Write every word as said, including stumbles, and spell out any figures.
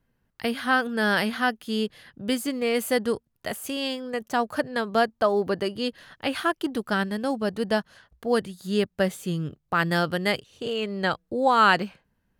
ꯑꯩꯍꯥꯛꯅ ꯑꯩꯍꯥꯛꯀꯤ ꯕꯤꯖꯤꯅꯦꯁ ꯑꯗꯨ ꯇꯁꯦꯡꯅ ꯆꯥꯎꯈꯠꯅꯕ ꯇꯧꯕꯗꯒꯤ ꯑꯩꯍꯥꯛꯀꯤ ꯗꯨꯀꯥꯟ ꯑꯅꯧꯕ ꯑꯗꯨꯗ ꯄꯣꯠ ꯌꯦꯞꯄꯁꯤꯡ ꯄꯥꯅꯕꯅ ꯍꯦꯟꯅ ꯋꯥꯔꯦ ꯫